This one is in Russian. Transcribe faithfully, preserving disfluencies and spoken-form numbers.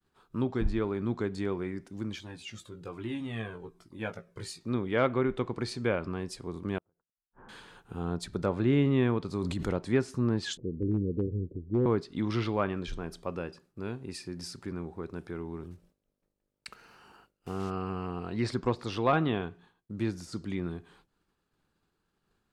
ну-ка делай, ну-ка делай, и вы начинаете чувствовать давление, вот я так, про, ну, я говорю только про себя, знаете, вот у меня а, типа давление, вот эта вот гиперответственность, что, блин, я должен это сделать, и уже желание начинает спадать, да, если дисциплина выходит на первый уровень. А, если просто желание без дисциплины,